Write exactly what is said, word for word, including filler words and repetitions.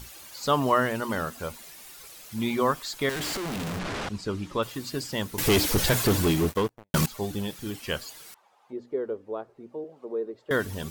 somewhere in America. New York scares Salim, and so he clutches his sample case protectively with both hands, holding it to his chest. He is scared of black people the way they stare at him,